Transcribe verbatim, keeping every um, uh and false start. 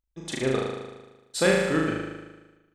together. Safe grouping.